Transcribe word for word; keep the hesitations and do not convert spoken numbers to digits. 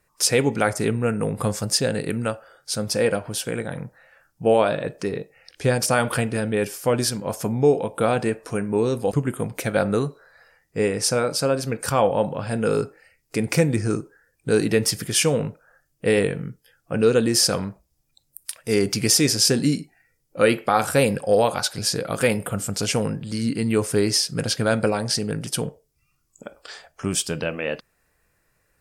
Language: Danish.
tabubelagte emner, nogle konfronterende emner, som teater hos Svalegangen, hvor at øh, Per han snakker omkring det her med, at for ligesom at formå at gøre det på en måde, hvor publikum kan være med, øh, så, så er der ligesom et krav om at have noget genkendelighed, noget identifikation, øh, og noget, der ligesom øh, de kan se sig selv i, og ikke bare ren overraskelse og ren konfrontation lige in your face, men der skal være en balance imellem de to. Ja. Plus det der med, at